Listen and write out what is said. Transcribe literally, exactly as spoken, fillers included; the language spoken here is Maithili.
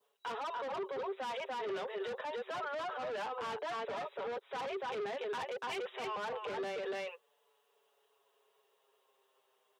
अहाँ बहुत उत्साहित भेलहुँ जखन सब लोग हमरा आदर सँ प्रोत्साहित केलनि आ एतेक सम्मान केलनि।